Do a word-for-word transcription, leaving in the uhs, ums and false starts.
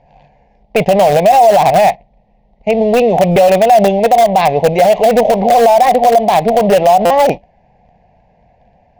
ปิดถนนเลยไหมล่ะวันหลังอ่ะให้มึงวิ่งอยู่คนเดียวเลยไหมล่ะมึงไม่ต้องลำบากอยู่คนเดียวให้ให้ทุกคนทุกคนรอได้ทุกคนลำบากทุกคนเดือดร้อนได้